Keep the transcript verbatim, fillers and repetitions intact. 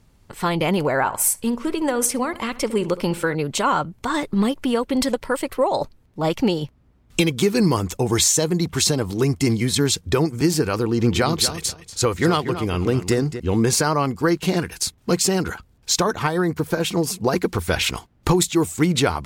Find anywhere else, including those who aren't actively looking for a new job, but might be open to the perfect role, like me. In a given month, over seventy percent of LinkedIn users don't visit other leading job sites. So if you're not looking on LinkedIn, you'll miss out on great candidates, like Sandra. Start hiring professionals like a professional. Post your free job